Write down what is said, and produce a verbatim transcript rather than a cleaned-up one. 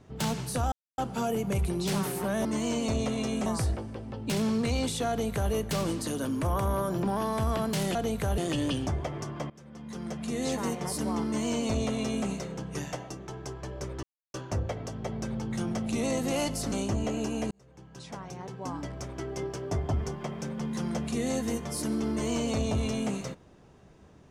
Outside party making new friends. You and me, shawty, got it going till the morning, morning. Shawty got it. Come give it to me, yeah. Come give it to me. Triad walk. Come give it to me.